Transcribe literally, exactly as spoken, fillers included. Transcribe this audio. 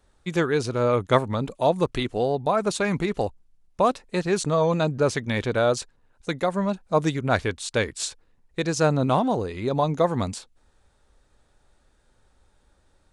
Neither is it a government of the people by the same people, but it is known and designated as the government of the United States. It is an anomaly among governments.